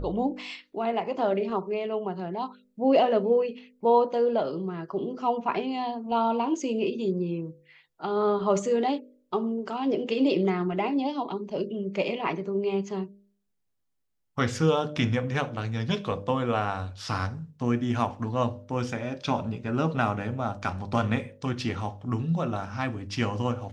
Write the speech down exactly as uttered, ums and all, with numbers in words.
cũng muốn quay lại cái thời đi học ghê luôn, mà thời đó vui ơi là vui, vô tư lự mà cũng không phải ờ, lo lắng suy nghĩ gì nhiều. Ờ, hồi xưa đấy, ông có những kỷ niệm nào mà đáng nhớ không? Ông thử kể lại cho tôi nghe xem. Hồi xưa kỷ niệm đi học đáng nhớ nhất của tôi là sáng tôi đi học đúng không? Tôi sẽ chọn những cái lớp nào đấy mà cả một tuần ấy tôi chỉ học đúng gọi là hai buổi chiều thôi, học